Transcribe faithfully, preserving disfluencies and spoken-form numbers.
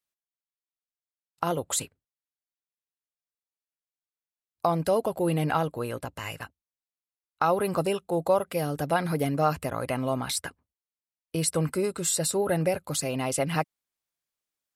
Aluksi. On toukokuinen alkuiltapäivä. Aurinko vilkkuu korkealta vanhojen vaahteroiden lomasta. Istun kyykyssä suuren verkkoseinäisen hä...